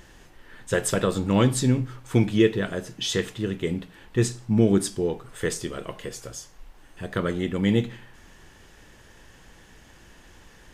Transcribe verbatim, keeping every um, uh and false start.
Seit zweitausendneunzehn fungiert er als Chefdirigent des Moritzburg Festivalorchesters. Herr Cavalier Dominik,